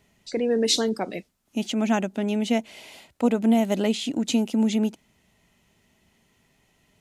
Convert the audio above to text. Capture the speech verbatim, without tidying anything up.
veškerými myšlenkami. Ještě možná doplním, že podobné vedlejší účinky může mít